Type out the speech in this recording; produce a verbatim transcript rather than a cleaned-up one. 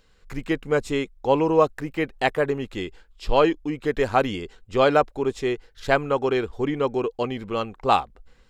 cricket ম্যাচে Kalaroa cricket একাডেমিকে ছয় উইকেটে হারিয়ে জয়লাভ করেছে শ্যামনগরের হরিনগর অনির্বাণ ক্লাব